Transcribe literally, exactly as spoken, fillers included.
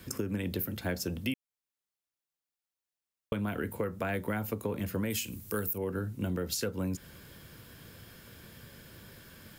include many different types of details. We might record biographical information, birth order, number of siblings,